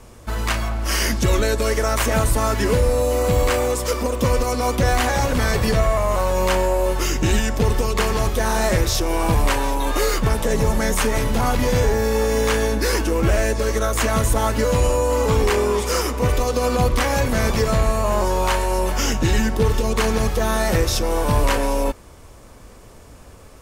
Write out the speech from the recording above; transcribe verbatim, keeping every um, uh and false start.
Yo le doy gracias a Dios por todo lo que Él me dio y por todo lo que ha hecho para que yo me sienta bien. Yo le doy gracias a Dios por todo lo que Él me dio y por todo lo que ha hecho.